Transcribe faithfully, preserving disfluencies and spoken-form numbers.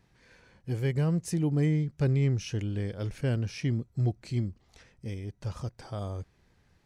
וגם צילומי פנים של אלפי אנשים מוכים תחת